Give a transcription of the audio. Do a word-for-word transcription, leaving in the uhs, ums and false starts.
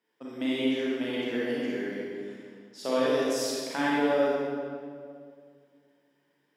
a major, major injury. So it's kind of